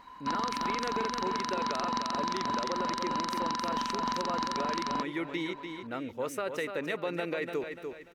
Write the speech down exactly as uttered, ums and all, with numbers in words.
ನಾವು ಶ್ರೀನಗರಕ್ಕೆ ಹೋಗಿದ್ದಾಗ ಅಲ್ಲಿ ಲವಲವಿಕೆ ಮೂಡಿಸುವಂತ ಶುದ್ಧವಾದ ಗಾಳಿ ಮೈಯೊಡ್ಡಿ ನಂಗ್ ಹೊಸ ಚೈತನ್ಯ ಬಂದಂಗಾಯ್ತು.